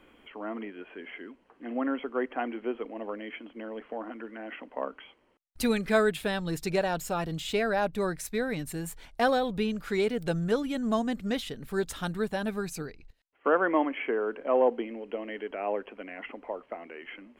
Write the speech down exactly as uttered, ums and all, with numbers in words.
to remedy this issue. And winter is a great time to visit one of our nation's nearly four hundred national parks. To encourage families to get outside and share outdoor experiences, L L. Bean created the Million Moment Mission for its hundredth anniversary. For every moment shared, L L. Bean will donate a dollar to the National Park Foundation.